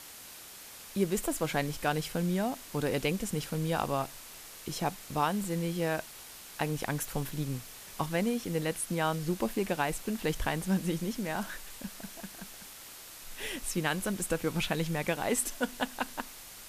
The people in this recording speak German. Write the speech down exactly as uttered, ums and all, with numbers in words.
Ihr wisst das wahrscheinlich gar nicht von mir oder ihr denkt es nicht von mir, aber ich habe wahnsinnige eigentlich Angst vorm Fliegen. Auch wenn ich in den letzten Jahren super viel gereist bin, vielleicht dreiundzwanzig nicht mehr. Das Finanzamt ist dafür wahrscheinlich mehr gereist.